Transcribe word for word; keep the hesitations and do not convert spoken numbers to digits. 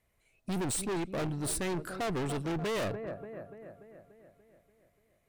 even sleep under the same covers of their bed.